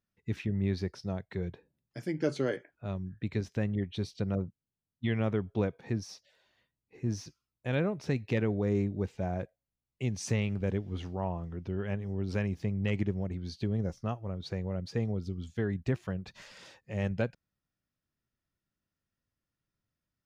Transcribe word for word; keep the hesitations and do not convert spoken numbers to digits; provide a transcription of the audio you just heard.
if your music's not good. I think that's right. Um, because then you're just another, you're another blip. His, his, and I don't say get away with that in saying that it was wrong or there any, was anything negative in what he was doing. That's not what I'm saying. What I'm saying was it was very different, and that